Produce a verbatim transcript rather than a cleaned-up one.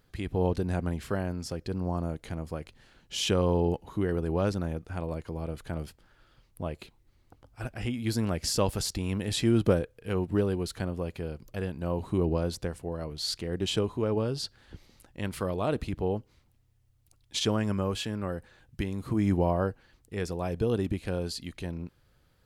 people, didn't have many friends, like didn't want to kind of like show who I really was. And I had, had like a lot of kind of like, I, I hate using like self-esteem issues, but it really was kind of like a, I didn't know who I was. Therefore I was scared to show who I was. And for a lot of people, showing emotion or being who you are is a liability, because you can